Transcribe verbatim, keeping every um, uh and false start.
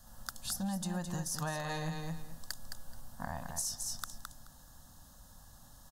I'm just gonna do it this way. All right.